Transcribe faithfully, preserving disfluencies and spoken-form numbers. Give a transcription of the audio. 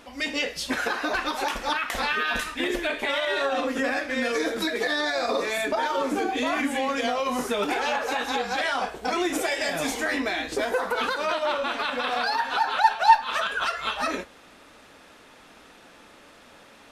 Mitch! It's the cow! You had to know it's the cow! Yeah, that was an easy one over. So that's such a bell. Really say that's a stream match. That's a oh my god.